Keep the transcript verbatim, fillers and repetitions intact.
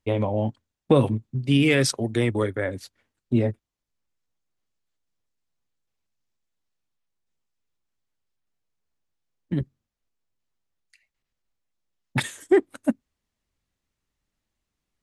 Game on. Well, D S or Game Boy Advance. Yeah.